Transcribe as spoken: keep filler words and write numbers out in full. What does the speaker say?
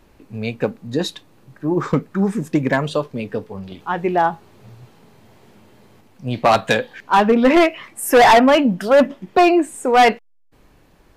Makeup, just two two fifty grams of makeup only. Adila. Nee paathe. Adile, so I'm like dripping sweat.